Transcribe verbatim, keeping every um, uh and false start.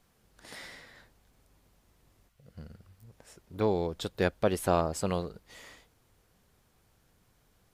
どうちょっとやっぱりさ、その、